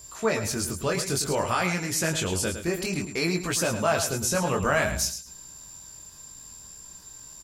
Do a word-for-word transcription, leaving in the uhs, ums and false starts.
Quince is the place to score high-end essentials at fifty to eighty percent less than similar brands.